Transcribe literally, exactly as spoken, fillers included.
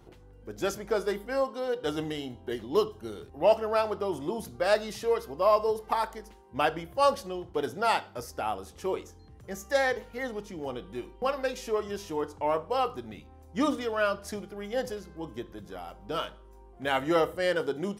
But just because they feel good doesn't mean they look good. Walking around with those loose baggy shorts with all those pockets might be functional, but it's not a stylish choice. Instead, here's what you want to do. You want to make sure your shorts are above the knee. Usually around two to three inches will get the job done. Now, if you're a fan of the new